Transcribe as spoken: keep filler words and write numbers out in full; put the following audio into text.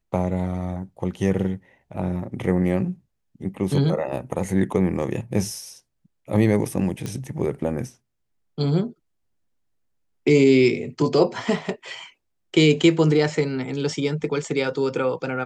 para cualquier ah, reunión, incluso Ujú, para, para salir con mi novia. Es, a mí me gustan mucho ese tipo de planes. ujú. Eh, ¿tu top? ¿Qué, qué pondrías en, en lo siguiente? ¿Cuál sería tu otro panorama?